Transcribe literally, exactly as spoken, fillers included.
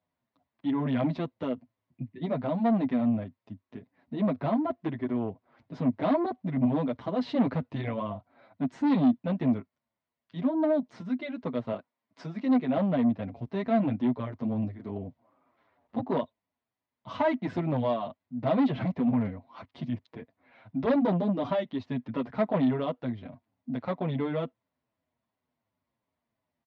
いろいろやめちゃった。今頑張んなきゃなんないって言って。で、今頑張ってるけど、で、その頑張ってるものが正しいのかっていうのは、常に何て言うんだろう、いろんなもの続けるとかさ、続けなきゃなんないみたいな固定観念ってよくあると思うんだけど、僕は廃棄するのはダメじゃないと思うのよ、はっきり言って。どんどんどんどん廃棄してって、だって過去にいろいろあったわけじゃん。で、過去にいろいろあ